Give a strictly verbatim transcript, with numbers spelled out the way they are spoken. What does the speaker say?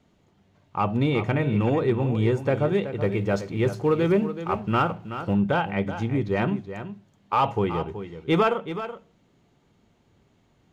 আপনি এখানে নো এবং ইয়েস দেখাবে, এটাকে জাস্ট ইয়েস করে দেবেন, আপনার ফোনটা এক জিবি র্যাম আপ হয়ে যাবে। এবার এবার